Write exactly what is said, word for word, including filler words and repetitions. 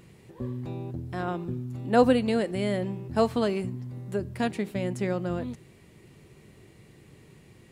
Um, nobody knew it then. Hopefully the country fans here will know it.